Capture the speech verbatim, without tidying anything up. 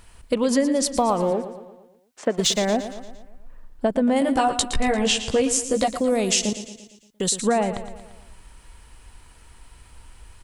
"It was in this bottle," said the sheriff, "that the men about to perish placed the declaration just read."